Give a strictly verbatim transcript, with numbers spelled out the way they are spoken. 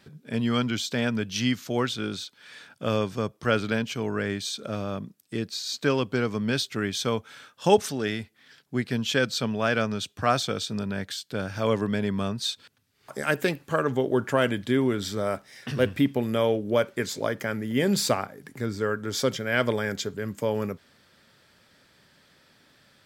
and you understand the G-forces of a presidential race, um, it's still a bit of a mystery. So hopefully we can shed some light on this process in the next uh, however many months. I think part of what we're trying to do is uh, let people know what it's like on the inside, because there, there's such an avalanche of info and